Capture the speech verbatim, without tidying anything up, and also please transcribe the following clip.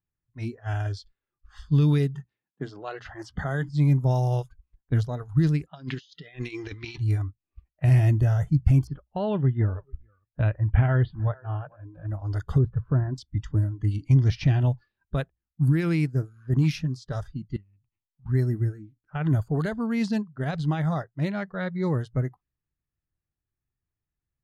me as fluid. There's a lot of transparency involved. There's a lot of really understanding the medium. And uh, he painted all over Europe, uh, in Paris and whatnot, and, and on the coast of France between the English Channel. But really the Venetian stuff he did really, really, I don't know, for whatever reason, grabs my heart. May not grab yours, but it